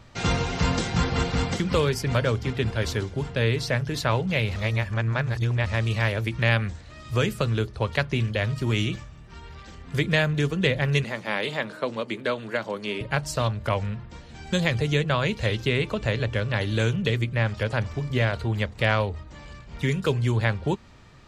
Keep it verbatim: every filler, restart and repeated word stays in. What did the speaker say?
Chúng tôi xin mở đầu chương trình thời sự quốc tế sáng thứ Sáu ngày hai ngày hai mươi hai ở Việt Nam với phần lược thuật các tin đáng chú ý. Việt Nam đưa vấn đề an ninh hàng hải, hàng không ở Biển Đông ra hội nghị a xê o em cộng. Ngân hàng Thế giới nói thể chế có thể là trở ngại lớn để Việt Nam trở thành quốc gia thu nhập cao. Chuyến công du Hàn Quốc.